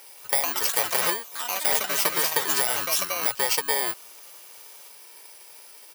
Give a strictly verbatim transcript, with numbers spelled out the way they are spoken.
Vám dostám Prahu, ale působil jste u zahraničí. Na P S B